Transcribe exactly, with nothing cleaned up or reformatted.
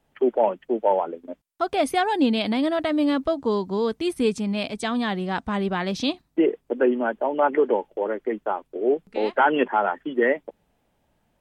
ချိုးပေါက်ချိုးပေါက်ပါလိမ့်မယ်ဟုတ်ကဲ့ဆရာတို့အနေနဲ့နိုင်ငံတော်တိုင်ပင်ခံပုဂ္ဂိုလ်ကိုသိစေခြင်းတဲ့အကြောင်းအရာတွေကဘာတွေပါလဲရှင်ဒီပသိမ်မှာကျောင်းသားလွတ်တော်ခေါ်တဲ့ကိစ္စကိုဟိုတားမြစ်ထားတာရှိတယ်